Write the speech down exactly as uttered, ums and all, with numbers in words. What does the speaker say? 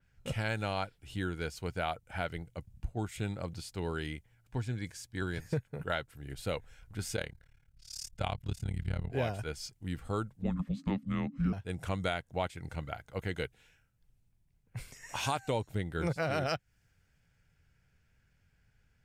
cannot hear this without having a portion of the story, a portion of the experience grabbed from you. So I'm just saying, stop listening if you haven't watched yeah. this. We've heard wonderful stuff now. Yeah. Then come back, watch it, and come back. Okay, good. Hot dog fingers. Dude.